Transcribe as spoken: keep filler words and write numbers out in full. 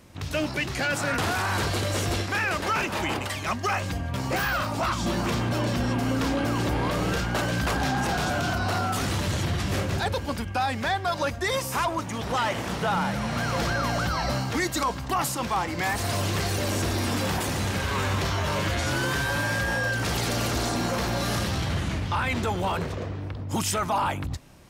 Stupid cousin! Man, I'm ready for you, Nikki. I'm ready! I don't want to die, man. Not like this. How would you like to die? We need to go bust somebody, man. I'm the one who survived.